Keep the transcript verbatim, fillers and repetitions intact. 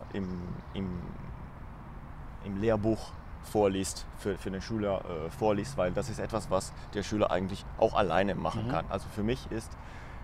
im, im, im Lehrbuch vorliest, für, für den Schüler äh, vorliest, weil das ist etwas, was der Schüler eigentlich auch alleine machen mhm. kann. Also für mich ist